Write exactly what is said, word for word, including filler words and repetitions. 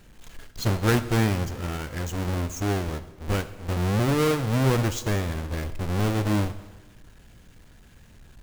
some great things uh, as we move forward. But the more you understand that humility